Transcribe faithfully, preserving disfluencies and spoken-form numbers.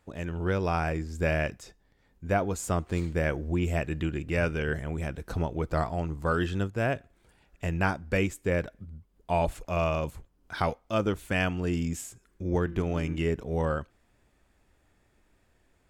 and realized that that was something that we had to do together, and we had to come up with our own version of that and not base that off of how other families were doing it or